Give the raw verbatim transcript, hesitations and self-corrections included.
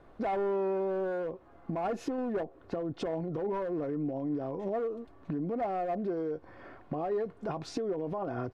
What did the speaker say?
就買燒肉就撞到個女網友。我原本啊諗住買一盒燒肉啊翻嚟啊